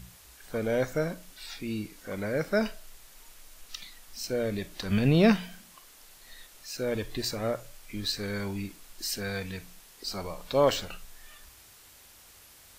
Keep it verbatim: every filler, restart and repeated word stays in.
ثلاثة في ثلاثة سالب تمانية سالب تسعة يساوي سالب سبعتاشر.